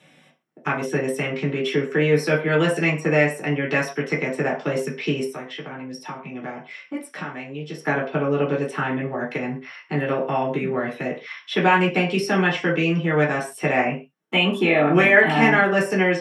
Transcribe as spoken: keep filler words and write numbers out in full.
Obviously, the same can be true for you. So if you're listening to this and you're desperate to get to that place of peace, like Shivani was talking about, it's coming. You just got to put a little bit of time and work in, and it'll all be worth it. Shivani, thank you so much for being here with us today. Thank you. Where can our listeners